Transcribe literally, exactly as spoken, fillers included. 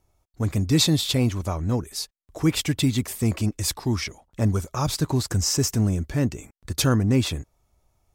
When conditions change without notice, quick strategic thinking is crucial. And with obstacles consistently impending, determination